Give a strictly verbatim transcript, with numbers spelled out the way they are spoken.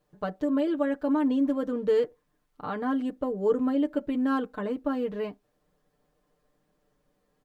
பத்து மைல் வழக்கமா நீந்துவதுண்டு. ஆனால் இப்ப ஒரு மைலுக்கு பின்னால் களைப்பாயிடுறேன்.